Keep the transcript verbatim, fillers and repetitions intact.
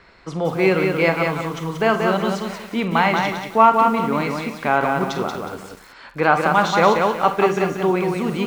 morreram em guerra nos últimos dez anos e mais de quatro milhões ficaram mutiladas. Graça Machel apresentou em Zurique